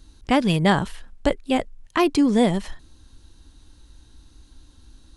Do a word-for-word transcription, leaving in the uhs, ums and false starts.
Badly enough, but yet I do live.